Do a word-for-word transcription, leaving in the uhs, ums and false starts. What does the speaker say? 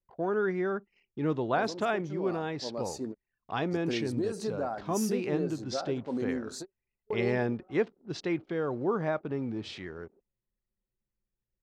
corner here. You know, the last time you and I spoke, I mentioned that uh, come the end of the state fair, and if the state fair were happening this year,